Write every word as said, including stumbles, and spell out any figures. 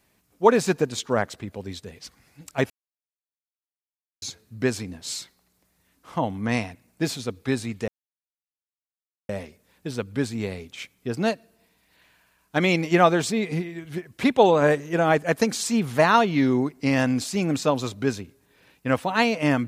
What is it that distracts people these days? I think it's busyness. Oh man, this is a busy day. This is a busy age, isn't it? I mean, you know, there's people, uh, you know, I, I think see value in seeing themselves as busy. You know, if I am